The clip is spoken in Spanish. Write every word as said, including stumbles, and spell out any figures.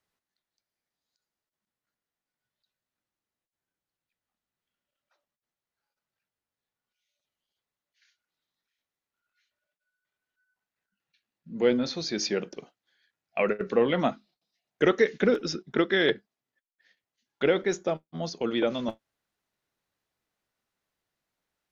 Bueno, eso sí es cierto. Ahora el problema, creo que, creo, creo que, creo que estamos olvidándonos